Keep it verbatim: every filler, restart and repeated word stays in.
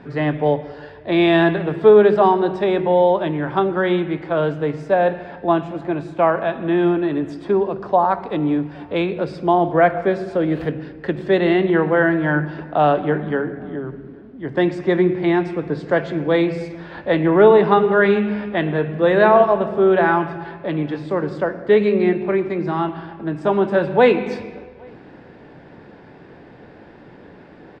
example, and the food is on the table and you're hungry because they said lunch was going to start at noon and it's two o'clock and you ate a small breakfast so you could could fit in. You're wearing your uh, your your your your Thanksgiving pants with the stretchy waist, and you're really hungry, and they lay out all the food out, and you just sort of start digging in, putting things on, and then someone says, "Wait."